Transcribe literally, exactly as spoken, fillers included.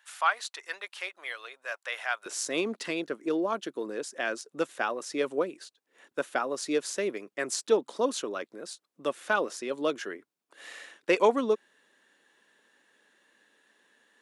suffice to indicate merely that they have the same taint of illogicalness as the fallacy of waste, the fallacy of saving, and still closer likeness, the fallacy of luxury. They overlook